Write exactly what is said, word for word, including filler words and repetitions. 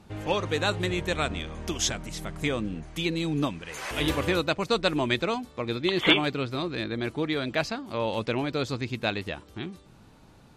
Ford Vedad Mediterráneo. Tu satisfacción tiene un nombre. Oye, por cierto, ¿te has puesto termómetro? Porque tú tienes ¿Sí? termómetros, ¿no? de, de mercurio en casa o, o termómetros de estos digitales ya, ¿eh?